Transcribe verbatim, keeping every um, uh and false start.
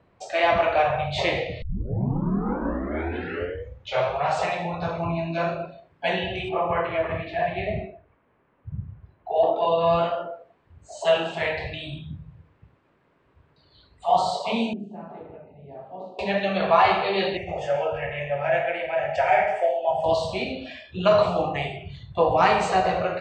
કયા પ્રકારની છે? ચાલો રાસાયણિક ગુણધર્મોની અંદર પહેલી પ્રોપર્ટી આપણે વિચારીએ કોપર સલ્ફેટની ફોસ્ફીન સાથે પ્રક્રિયા. ફોસ્ફીન એટલે મેં વાય કહીએ દીધું છે ઓલરેડી, એટલે મારે ઘડી મારે ચાર્ટ ફોર્મમાં ફોસ્ફીન લખવું નહીં, તો વાય સાથે